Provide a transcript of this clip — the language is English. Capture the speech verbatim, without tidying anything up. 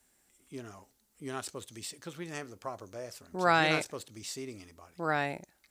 you know, you're not supposed to be, because we didn't have the proper bathroom. So right. You're not supposed to be seating anybody. Right.